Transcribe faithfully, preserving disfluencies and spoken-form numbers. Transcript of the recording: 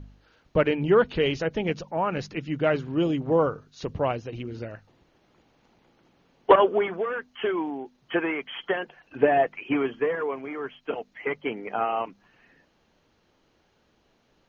But in your case, I think it's honest if you guys really were surprised that he was there. Well, we were to to the extent that he was there when we were still picking. Um,